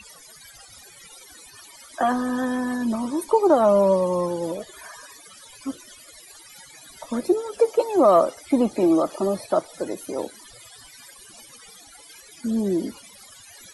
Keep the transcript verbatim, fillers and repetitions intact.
あー、どこだろう。個人的にはフィリピンは楽しかったですよ。うん。